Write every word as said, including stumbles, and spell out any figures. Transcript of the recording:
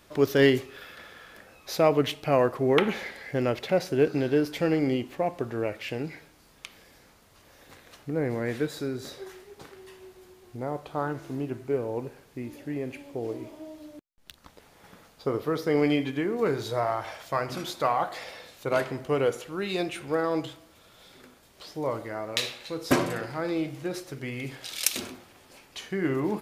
with a salvaged power cord, and I've tested it and it is turning the proper direction. But anyway, this is now time for me to build the three inch pulley. So the first thing we need to do is uh, find some stock that I can put a three inch round plug out of. Let's see here, I need this to be two